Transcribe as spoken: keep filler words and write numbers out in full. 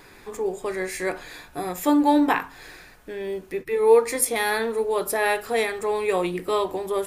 帮助或者是嗯分工吧。嗯，比比如之前如果在科研中有一个工作